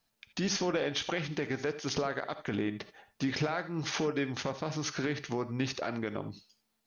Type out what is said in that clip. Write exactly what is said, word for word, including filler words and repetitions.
Dies wurde entsprechend der Gesetzeslage abgelehnt, die Klagen vor dem Verfassungsgericht wurden nicht angenommen.